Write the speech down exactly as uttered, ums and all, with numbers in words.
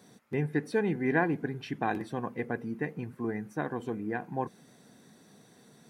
Le infezioni virali principali sono epatite, influenza, rosolia, morbillo.